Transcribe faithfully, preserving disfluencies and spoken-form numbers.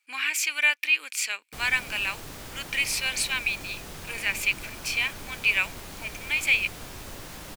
महाशिवरात्रि उत्सव वारांगालाव रुद्रेश्वर स्वामीनि रोजासे खुन्थिया मन्दिराव खुंफुंनाय जायो।